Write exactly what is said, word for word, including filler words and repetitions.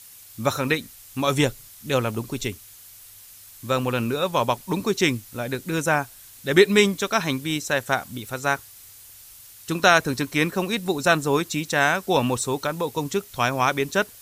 và khẳng định mọi việc đều làm đúng quy trình. Và một lần nữa vỏ bọc đúng quy trình lại được đưa ra để biện minh cho các hành vi sai phạm bị phát giác. Chúng ta thường chứng kiến không ít vụ gian dối trí trá của một số cán bộ công chức thoái hóa biến chất